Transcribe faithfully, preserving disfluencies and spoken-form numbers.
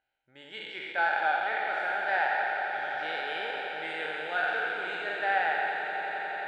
मिगी चिट्टा चॉकलेट पसंद है। डीजे ए मेरे मुंह च